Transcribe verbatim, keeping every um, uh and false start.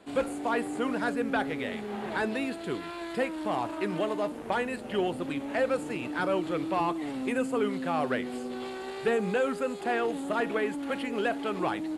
But Spice soon has him back again, and these two take part in one of the finest duels that we've ever seen at Oulton Park in a saloon car race. Their nose and tails sideways twitching left and right